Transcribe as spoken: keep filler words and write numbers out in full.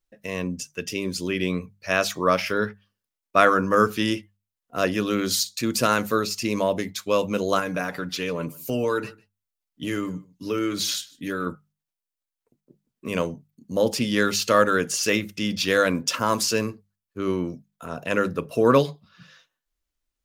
and the team's leading pass rusher, Byron Murphy. Uh, you lose two-time first-team All-Big twelve middle linebacker Jalen Ford. You lose your, you know, multi-year starter at safety, Jaron Thompson, who uh, entered the portal.